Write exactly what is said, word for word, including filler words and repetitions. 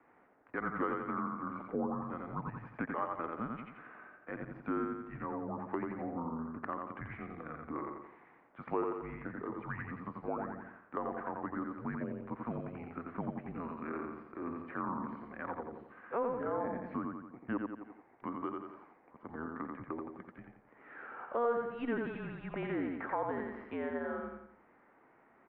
energize their, their supporters and really stick on message. And instead, you know, we're fighting over the Constitution. And uh, just last week, I was reading this this morning, Donald Trump, I guess, labeled the Philippines and Filipinos as, as terrorists and animals. Oh, no. And it's like, yep, that's America twenty sixteen. Uh, you know, you, you made a comment in, um,